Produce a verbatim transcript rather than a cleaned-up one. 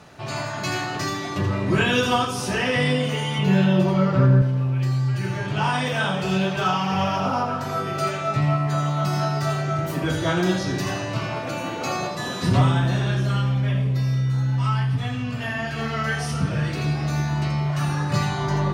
Without saying a word, you can light up the dark. Il doit calmer dessus. Try as I may, I can never explain.